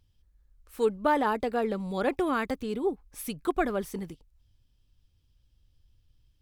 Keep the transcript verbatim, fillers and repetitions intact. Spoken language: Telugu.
ఫుట్బాల్ ఆటగాళ్ల మొరటు ఆటతీరు సిగ్గుపడవలసినది.